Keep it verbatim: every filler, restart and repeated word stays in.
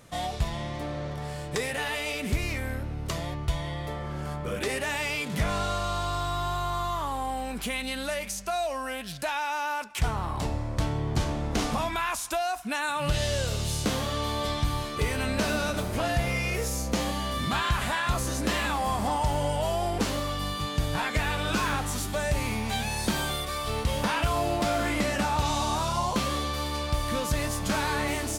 It ain't here, but it ain't gone. Canyon Lake Storage dot com. All my stuff now lives in another place. My house is now a home. I got lots of space. I don't worry at all, 'cause it's dry and